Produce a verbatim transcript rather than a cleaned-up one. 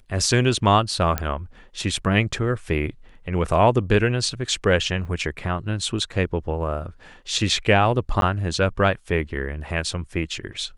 As soon as Maud saw him, she sprang to her feet, and with all the bitterness of expression which her countenance was capable of, she scowled upon his upright figure and handsome features.